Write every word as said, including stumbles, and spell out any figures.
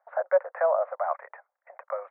"Had better tell us about it," interposed